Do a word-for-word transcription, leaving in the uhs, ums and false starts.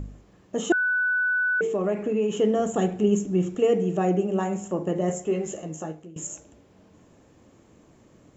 A short road for recreational cyclists with clear dividing lines for pedestrians and cyclists.